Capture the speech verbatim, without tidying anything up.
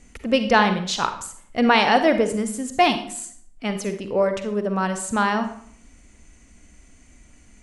the big diamond shops, and my other business is banks," answered the orator with a modest smile.